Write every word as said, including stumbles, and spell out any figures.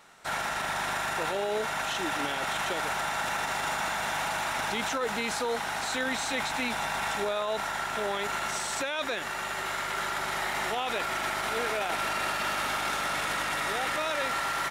The whole shooting match. Check it. Detroit Diesel Series sixty twelve point seven. Love it. Look at that.